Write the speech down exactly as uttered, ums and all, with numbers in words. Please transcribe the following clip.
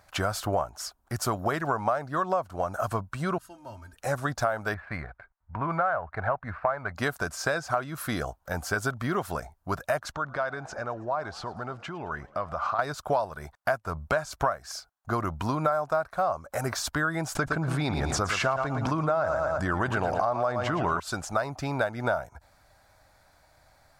Just once. It's a way to remind your loved one of a beautiful moment every time they see it. Blue Nile can help you find the gift that says how you feel and says it beautifully, with expert guidance and a wide assortment of jewelry of the highest quality at the best price. Go to Blue Nile dot com and experience the, the convenience, convenience of shopping, shopping Blue Nile, the original online jeweler since nineteen ninety-nine.